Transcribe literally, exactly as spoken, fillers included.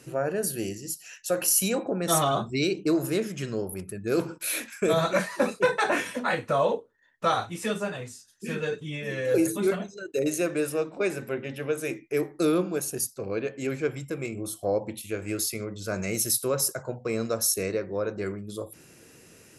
várias vezes. Só que se eu começar a Aham. ver, eu vejo de novo, entendeu? Aham. Ah, então. Tá. E Senhor dos Anéis? Senhor da- E é, E você curte Senhor também? dos Anéis é a mesma coisa, porque, tipo assim, eu amo essa história e eu já vi também os Hobbits, já vi o Senhor dos Anéis, estou as- acompanhando a série agora, The Rings of